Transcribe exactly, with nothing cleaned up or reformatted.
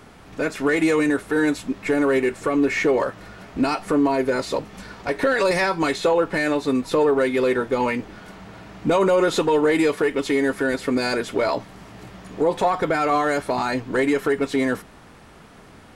That's radio interference generated from the shore, not from my vessel. I currently have my solar panels and solar regulator going. No noticeable radio frequency interference from that as well. We'll talk about R F I, radio frequency interference.